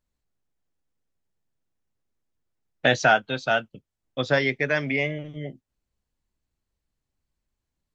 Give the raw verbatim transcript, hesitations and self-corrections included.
Exacto, exacto. O sea, y es que también